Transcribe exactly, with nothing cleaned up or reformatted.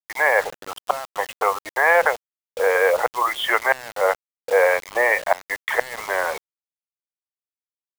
extraordinaire, une femme extraordinaire, euh, révolutionnaire, euh, née en Ukraine